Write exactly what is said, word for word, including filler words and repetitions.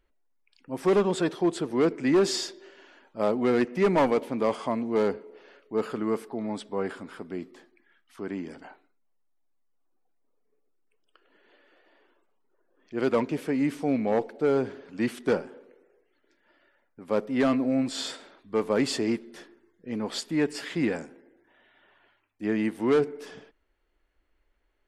Maar voordat ons uit God se woord lees, uh, oor die tema wat vandag gaan oor, oor geloof, kom ons buig in gebed voor die Here. Here, dankie vir u volmaakte liefde, wat u aan ons bewys het, en nog steeds gee, deur u woord,